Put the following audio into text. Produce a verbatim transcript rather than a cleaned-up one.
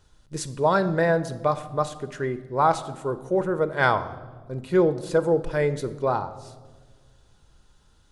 This blind man's buff musketry lasted for a quarter of an hour and killed several panes of glass.